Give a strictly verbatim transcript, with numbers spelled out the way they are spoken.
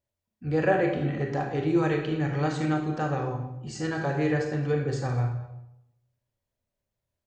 Gerrarekin eta herioarekin erlazionatuta dago, izenak adierazten duen bezala.